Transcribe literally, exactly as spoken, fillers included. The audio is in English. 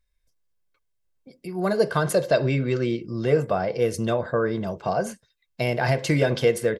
One of the concepts that we really live by is no hurry, no pause. And I have two young kids. They're